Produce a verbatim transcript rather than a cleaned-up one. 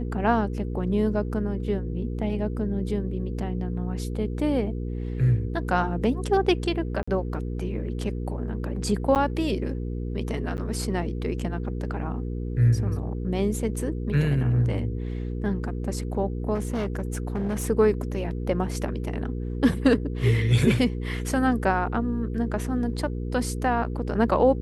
だから結構入学の準備、大学の準備みたいなのはしてて、うん、なんか勉強できるかどうかっていうより結構なんか自己アピールみたいなのをしないといけなかったから、うん、その面接みたいなので、うん、なんか私高校生活こんなすごいことやってましたみたいなそうなんかあんなんかそんなちょっとしたことなんかオー